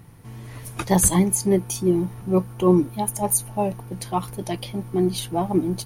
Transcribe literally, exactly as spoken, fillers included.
Das einzelne Tier wirkt dumm, erst als Volk betrachtet erkennt man die Schwarmintelligenz.